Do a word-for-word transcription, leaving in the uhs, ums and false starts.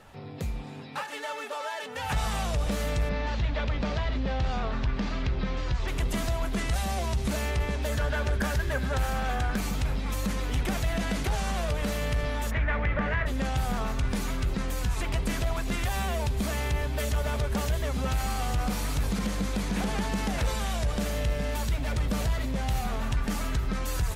I think that we've all had enough. I think that we've all had enough. Sick of dealing with the old plan. They know that we're causing their blood. You got me like, oh yeah. I think that we've all had enough. Sick of dealing with the old plan. They know that we're causing their blood. Hey, oh yeah. I think that we've all had enough.